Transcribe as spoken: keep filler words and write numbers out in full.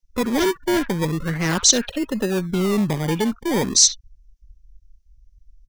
but one-fourth of them, perhaps, are capable of being embodied in forms.